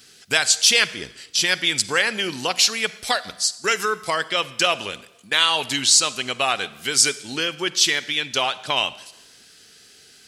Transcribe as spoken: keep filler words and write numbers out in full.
That's Champion. Champion's brand new luxury apartments, River Park of Dublin. Now do something about it. Visit live with champion dot com.